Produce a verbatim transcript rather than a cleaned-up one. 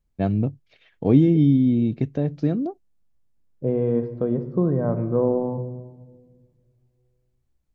Ando. Oye, ¿y qué estás estudiando? Eh, estoy estudiando